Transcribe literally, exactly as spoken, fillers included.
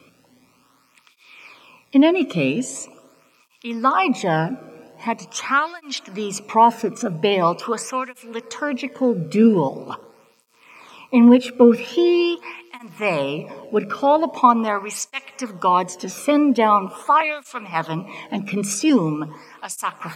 In any case, Elijah had challenged these prophets of Baal to a sort of liturgical duel in which both he and they would call upon their respective gods to send down fire from heaven and consume a sacrifice.